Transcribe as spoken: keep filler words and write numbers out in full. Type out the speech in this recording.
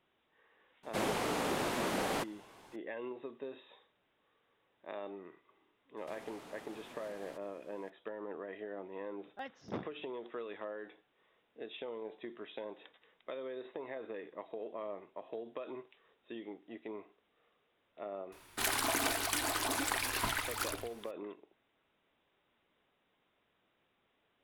uh, the, the ends of this. Um, you know, I can I can just try an, uh, an experiment right here on the ends. Let's... Pushing it really hard. It's showing us two percent. By the way, this thing has a a hold uh, a hold button, so you can you can um, take that hold button.